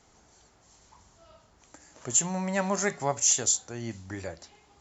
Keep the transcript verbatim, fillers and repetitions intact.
почему у меня мужик вообще стоит блядь